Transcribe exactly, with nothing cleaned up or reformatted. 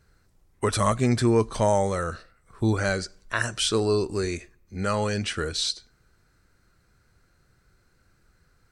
We're talking to a caller who has absolutely no interest